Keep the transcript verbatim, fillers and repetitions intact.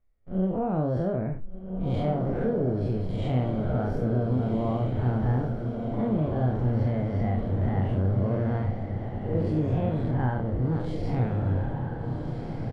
Moreover, shall prove and cross the lunar wall compound, and the earth says after the pass of the border, which is hedged about with much ceremony.